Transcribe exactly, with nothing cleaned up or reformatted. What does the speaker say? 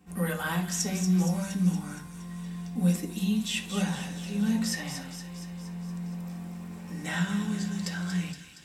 relaxing more and more with each breath you exhale. Now is the time